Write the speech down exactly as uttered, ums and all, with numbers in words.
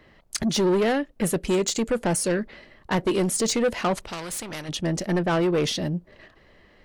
Julia is a P H D professor at the Institute of Health Policy Management and Evaluation